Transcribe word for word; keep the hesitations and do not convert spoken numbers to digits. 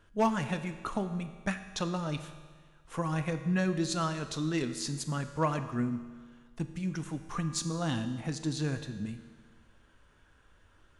Why have you called me back to life? For I have no desire to live, since my bridegroom, the beautiful Prince Milan, has deserted me.